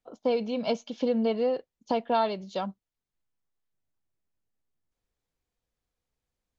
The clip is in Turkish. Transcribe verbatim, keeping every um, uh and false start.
sevdiğim eski filmleri tekrar edeceğim.